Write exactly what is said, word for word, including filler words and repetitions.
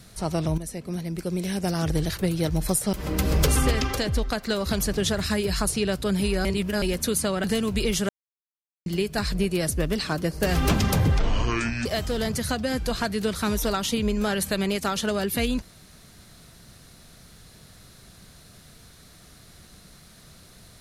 سعد الله مساكم، أهلا بكم لهذا العرض الإخباري المفصل. ستة قتلى وخمسة جرحى حصيلة هي بناية سوسة ورذان بإجراء لتحديد أسباب الحادث. هيئة الانتخابات تحدد الخامس والعشرين من مارس ثمانية عشر وألفين